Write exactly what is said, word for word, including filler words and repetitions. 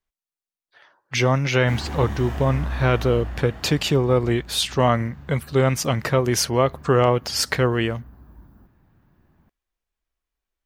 John James Audubon had a particularly strong influence on Kelly's work throughout his career.